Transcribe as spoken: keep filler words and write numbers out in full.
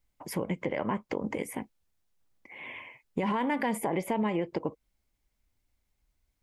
suunnittelee omat tuntinsa. Ja Hannan kanssa oli sama juttu, kun